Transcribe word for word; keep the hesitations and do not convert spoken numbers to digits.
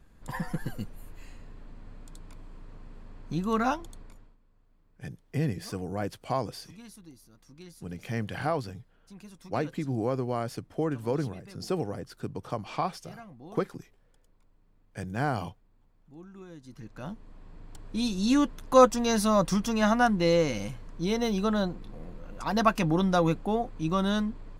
이거랑 and any civil rights policy. When it came to housing, white people who otherwise supported voting rights and civil rights could become hostile quickly. And now 뭘로 해야지 될까? 이 이웃 거 중에서 둘 중에 하나인데 얘는 이거는 아내밖에 모른다고 했고 이거는